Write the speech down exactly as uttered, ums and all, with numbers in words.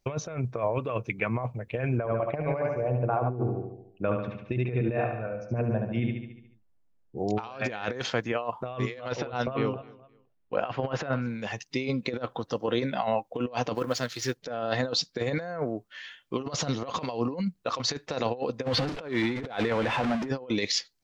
مثلا تقعدوا او تتجمعوا في مكان، لو مكان واسع يعني تلعبوا. لو تفتكر لعبه اسمها المنديل و اه دي عارفها دي، اه دي طلة مثلا بيبقوا وصلة. وقفوا مثلا حتتين كده، كنت طابورين او كل واحد طابور مثلا في ستة هنا وستة هنا، ويقولوا مثلا الرقم او لون رقم ستة، لو هو قدامه ستة يجري عليها وليه حد منديل هو اللي يكسب.